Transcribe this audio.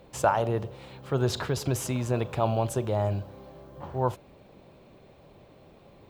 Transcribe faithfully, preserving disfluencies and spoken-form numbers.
excited for this Christmas season to come once again. We're